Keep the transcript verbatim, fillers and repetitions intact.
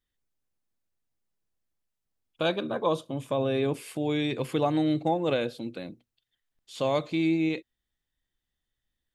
Foi aquele negócio, como eu falei, eu fui, eu fui lá num congresso um tempo. Só que